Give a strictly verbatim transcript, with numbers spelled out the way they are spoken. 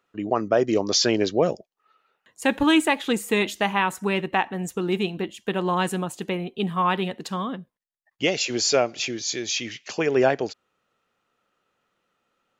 one baby on the scene as well. So police actually searched the house where the Batmans were living, but but Eliza must have been in hiding at the time. Yeah, she was. Um, she was. She was clearly able to.